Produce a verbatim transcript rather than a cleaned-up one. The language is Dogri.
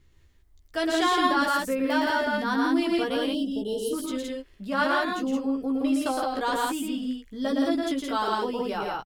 घनश्याम दास बिड़ला नानुएं ब'रें दी बरेसू च ञारां जून उन्नी सौ त्रासी गी लंदन च काल होई गेआ।